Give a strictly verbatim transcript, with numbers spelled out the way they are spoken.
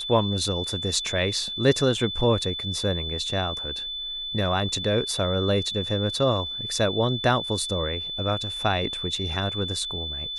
one result of this trace. Little is reported concerning his childhood. No anecdotes are related of him at all, except one doubtful story about a fight which he had with a schoolmate.